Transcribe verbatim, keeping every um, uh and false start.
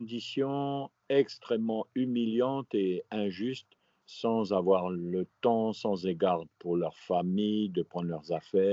conditions extrêmement humiliantes et injustes, sans avoir le temps, sans égard pour leur famille, de prendre leurs affaires.